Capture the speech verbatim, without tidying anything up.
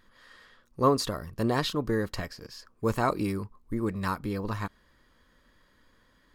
Lone Star, the National Beer of Texas. Without you, we would not be able to have